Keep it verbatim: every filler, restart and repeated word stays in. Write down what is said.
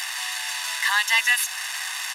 Contact us